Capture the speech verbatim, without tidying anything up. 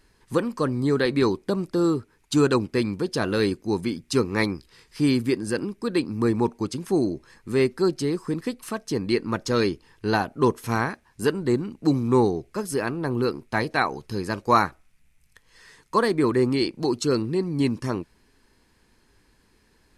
Vẫn còn nhiều đại biểu tâm tư chưa đồng tình với trả lời của vị trưởng ngành khi viện dẫn quyết định mười một của chính phủ về cơ chế khuyến khích phát triển điện mặt trời là đột phá dẫn đến bùng nổ các dự án năng lượng tái tạo thời gian qua. Có đại biểu đề nghị Bộ trưởng nên nhìn thẳng